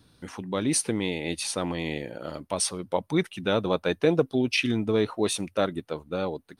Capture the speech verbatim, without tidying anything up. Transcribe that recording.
футболистами эти самые пасовые попытки, да, два тайтенда получили на двоих восемь таргетов, да, вот